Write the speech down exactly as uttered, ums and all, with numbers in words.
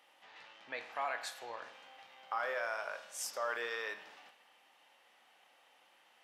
make products for? I uh, started